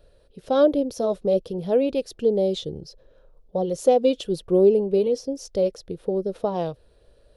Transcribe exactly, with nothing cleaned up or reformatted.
He found himself making hurried explanations, while a savage was broiling venison steaks before the fire.